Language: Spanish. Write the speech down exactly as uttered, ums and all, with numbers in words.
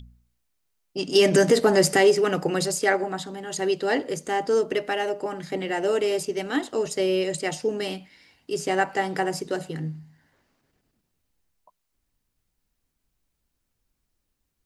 Y, y entonces cuando estáis, bueno, como es así algo más o menos habitual, ¿está todo preparado con generadores y demás o se, o se asume y se adapta en cada situación?